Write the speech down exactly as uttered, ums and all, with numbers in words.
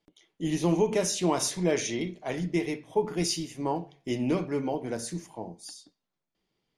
Ils ont vocation à soulager, à libérer progressivement et noblement de la souffrance.